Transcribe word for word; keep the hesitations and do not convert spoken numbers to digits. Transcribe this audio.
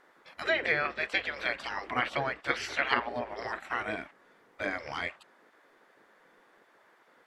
They do, they take it into account, but I feel like this should have a little bit more credit than, like,